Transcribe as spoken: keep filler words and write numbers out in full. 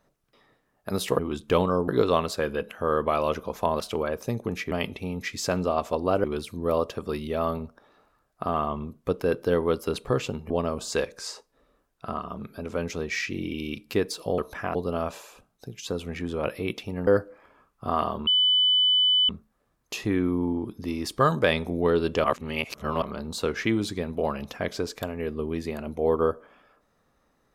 And the story was donor. It goes on to say that her biological father passed away. I think when she was nineteen, she sends off a letter. She was relatively young, um, but that there was this person, one oh six, um, and eventually she gets older, old enough. I think she says when she was about eighteen or older, um, to the sperm bank where the donor from me, and so she was again born in Texas, kind of near the Louisiana border.